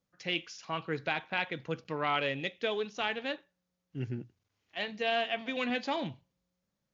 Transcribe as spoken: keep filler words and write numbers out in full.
takes Honker's backpack and puts Barada and Nikto inside of it. Mm-hmm. And uh, everyone heads home.